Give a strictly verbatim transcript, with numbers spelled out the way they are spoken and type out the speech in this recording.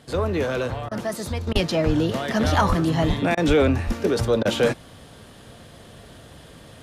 So in die Hölle. Und was ist mit mir, Jerry Lee? Komm ich auch in die Hölle? Nein, June, du bist wunderschön.